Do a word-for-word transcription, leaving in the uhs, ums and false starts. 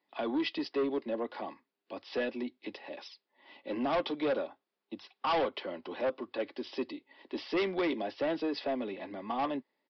I wish this day would never come, but sadly it has. And now together, it's our turn to help protect the city, the same way my sensei's family and my mom and